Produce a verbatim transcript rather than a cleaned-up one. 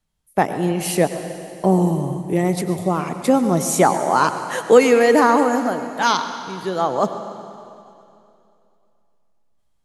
反应是，哦，原来这个画这么小啊，我以为它会很大，你知道吗？